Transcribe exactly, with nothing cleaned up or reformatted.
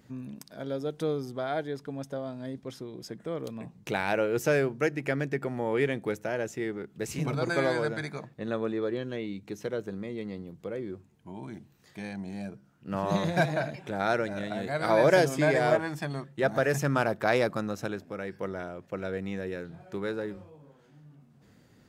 ¿A los otros barrios cómo estaban ahí por su sector o no? Claro, o sea, prácticamente como ir a encuestar así, vecinos. ¿Por dónde vive de Perico? En la Bolivariana y Queseras del Medio, ñaño, por ahí vivo. Uy, qué miedo. No, claro, ñaño. Ahora sí, ya, ya aparece Maracaya cuando sales por ahí, por la, por la avenida, ya tú ves ahí.